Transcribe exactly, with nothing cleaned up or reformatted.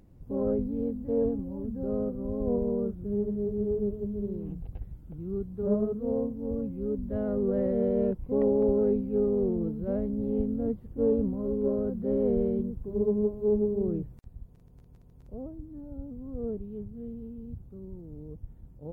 поїдемо дороги, ю дорогою далекою, за ніночкою молоденькою. Ой, на горі жито,